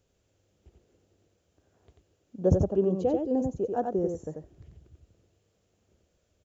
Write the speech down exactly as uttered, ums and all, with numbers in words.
достопримечательности одессы